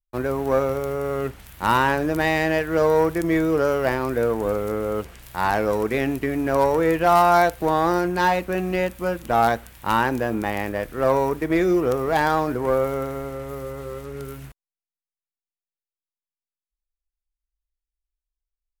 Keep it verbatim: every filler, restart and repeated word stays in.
around the world. I'm the man that rode the mule around the world. I rode into Noah's Ark one night when it was dark. I'm the man that rode the mule around the world.